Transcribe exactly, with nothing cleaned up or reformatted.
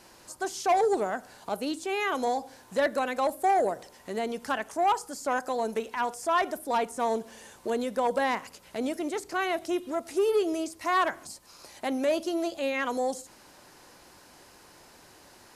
the shoulder of each animal, they're going to go forward. And then you cut across the circle and be outside the flight zone when you go back. And you can just kind of keep repeating these patterns and making the animals